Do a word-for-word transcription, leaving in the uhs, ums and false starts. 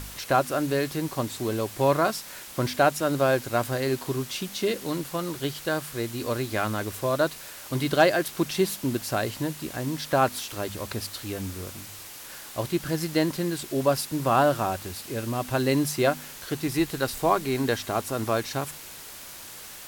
Staatsanwältin Consuelo Porras, von Staatsanwalt Rafael Curuchiche und von Richter Freddy Orellana gefordert und die drei als Putschisten bezeichnet, die einen Staatsstreich orchestrieren würden. Auch die Präsidentin des obersten Wahlrates, Irma Palencia, kritisierte das Vorgehen der Staatsanwaltschaft